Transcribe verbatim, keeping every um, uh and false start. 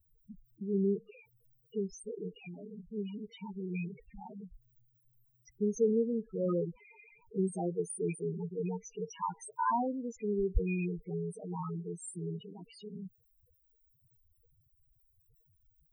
unique gifts that we carry. We each have a unique thread. And so moving forward inside this season of your next few talks, I'm just going to be bringing you things along this same direction.